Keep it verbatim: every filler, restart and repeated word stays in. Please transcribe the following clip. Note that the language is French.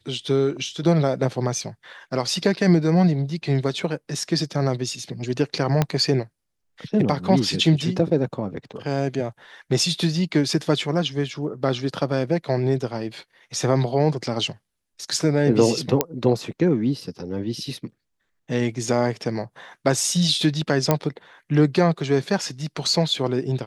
Je te, je te donne la- l'information. Alors, si quelqu'un me demande, il me dit qu'une voiture, est-ce que c'était un investissement? Je vais dire clairement que c'est non. C'est Mais non, par contre, oui, si je tu me suis tout dis, à fait d'accord avec toi. très bien, mais si je te dis que cette voiture-là, je vais jouer, bah, je vais travailler avec en e-drive et ça va me rendre de l'argent, est-ce que c'est un Dans, investissement? dans, dans ce cas, oui, c'est un investissement. Exactement. Bah, si je te dis, par exemple, le gain que je vais faire, c'est dix pour cent sur les